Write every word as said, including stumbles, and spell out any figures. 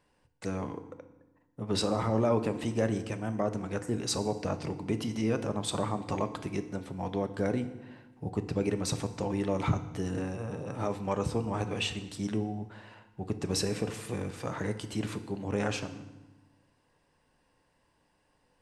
ت- بصراحة لا، وكان في جري كمان بعد ما جات لي الإصابة بتاعت ركبتي ديت. أنا بصراحة انطلقت جدا في موضوع الجري، وكنت بجري مسافات طويلة لحد آه، هاف ماراثون واحد وعشرين كيلو. وكنت بسافر في في حاجات كتير في الجمهورية عشان